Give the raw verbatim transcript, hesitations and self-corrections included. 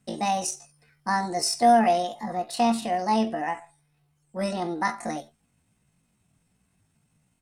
based on the story of a Cheshire labourer, William Buckley.